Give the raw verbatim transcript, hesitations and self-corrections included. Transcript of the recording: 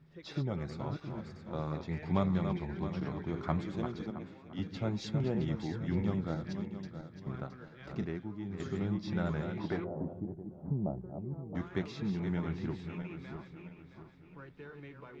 칠 명에서 어, 지금 구만 명 정도 줄었고요. 감소세는 지금 이천십 년 이후 육 년간입니다. 특히 내국인 수는 지난해 구백십만 육백십육 명을 기록했습니다.